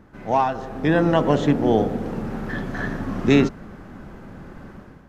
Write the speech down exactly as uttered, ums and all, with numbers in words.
was Hiranyakashipu, this